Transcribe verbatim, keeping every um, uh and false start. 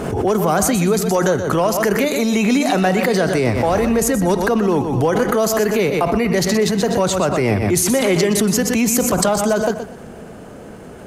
और वहाँ से यूएस बॉर्डर क्रॉस करके इलीगली अमेरिका जाते हैं और इनमें से बहुत कम लोग बॉर्डर क्रॉस करके अपनी डेस्टिनेशन तक पहुँच पाते हैं। इसमें एजेंट्स उनसे तीस से पचास लाख तक